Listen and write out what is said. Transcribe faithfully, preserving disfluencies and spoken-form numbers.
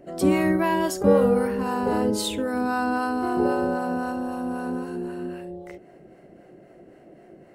a tear I swore had struck.